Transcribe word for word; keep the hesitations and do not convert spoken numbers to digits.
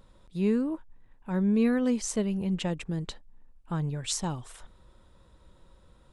You are merely sitting in judgment on yourself.